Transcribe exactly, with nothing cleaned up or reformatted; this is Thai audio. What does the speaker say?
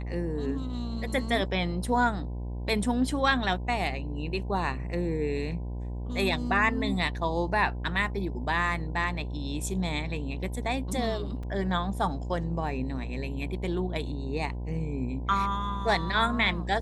เอออืก็จะเจอเป็นมช่วงเป็นช่วงๆแล้วแต่อย่างนี้ดีกว่าเอออืแต่อย่างบ้านหนึ่งอ่ะมเขาแบบอาม่าไปอยู่บ้านบ้านไออีใช่ไหมอะไรเงี้ยก็จะได้เจออืมเออน้องสองคนบ่อยหน่อยอะไรเงี้ยที่เป็นลูกไออีอ่ะเอออ๋อส่วนนอกนั้นก็